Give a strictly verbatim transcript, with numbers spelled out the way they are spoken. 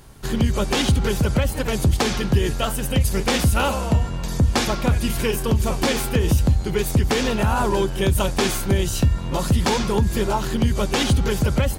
Über dich, du bist der Beste, wenn's um Stinken geht, das ist nix für dich, ha? Verkack die Frist und verpiss dich, du willst gewinnen, ja, Roadkill sagt es nicht. Mach die Runde und wir lachen über dich, du bist der Beste.